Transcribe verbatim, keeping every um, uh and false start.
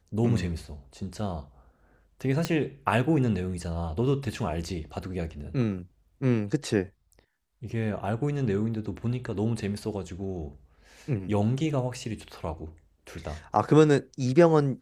너무 음. 재밌어. 진짜 되게 사실 알고 있는 내용이잖아. 너도 대충 알지, 바둑 이야기는. 음. 음, 그치. 이게 알고 있는 내용인데도 보니까 너무 재밌어가지고 음. 연기가 확실히 좋더라고, 둘 다. 아, 그러면은 이병헌